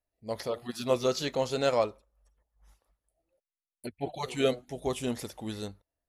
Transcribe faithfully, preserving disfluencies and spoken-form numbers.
Donc c'est la cuisine asiatique en général. Et pourquoi tu aimes, pourquoi tu aimes cette cuisine?